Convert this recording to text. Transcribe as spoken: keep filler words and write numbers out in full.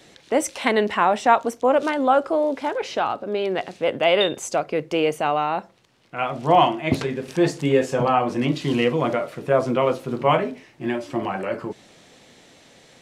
This Canon PowerShot was bought at my local camera shop. I mean, they, they didn't stock your D S L R. Uh, wrong. Actually, the first D S L R was an entry level. I got it for one thousand dollars for the body, and it was from my local